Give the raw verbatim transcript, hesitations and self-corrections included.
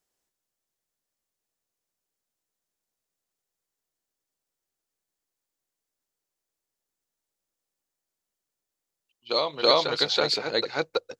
آه، ما كانش أحسن حاجة حتى